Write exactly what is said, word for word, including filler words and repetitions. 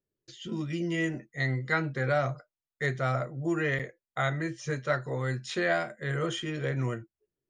Zuginen enkantera eta gure ametsetako etxea erosi genuen.